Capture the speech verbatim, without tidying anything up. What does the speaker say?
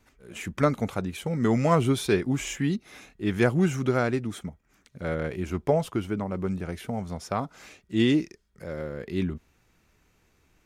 je suis plein de contradictions, mais au moins je sais où je suis et vers où je voudrais aller doucement. Euh, et je pense que je vais dans la bonne direction en faisant ça. Et, euh, et le